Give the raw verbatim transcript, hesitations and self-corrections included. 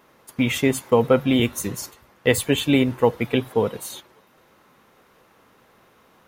Species probably exist, especially in tropical forests.